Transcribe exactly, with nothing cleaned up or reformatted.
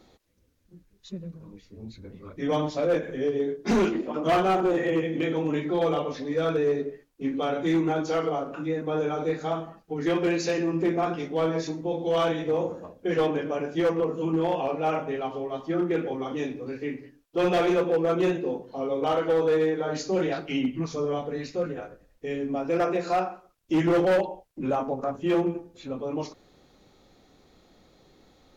Y vamos a ver, eh, cuando Ana me, me comunicó la posibilidad de impartir una charla aquí en Valle de la Teja, pues yo pensé en un tema que igual es un poco árido, pero me pareció oportuno hablar de la población y el poblamiento. Es decir, ¿dónde ha habido poblamiento a lo largo de la historia e incluso de la prehistoria en Valle de la Teja? Y luego la población, si lo podemos